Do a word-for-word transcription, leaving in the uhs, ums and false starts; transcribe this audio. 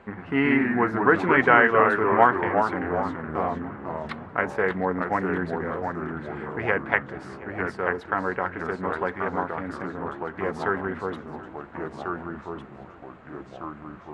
He was originally diagnosed with Marfan syndrome, um, I'd say more than twenty years ago. But he had pectus. His, uh, his primary doctor said most likely he had Marfan syndrome. He had surgery first.